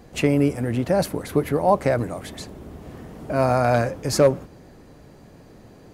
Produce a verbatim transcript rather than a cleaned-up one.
Cheney Energy Task Force, which were all cabinet officers. Uh, so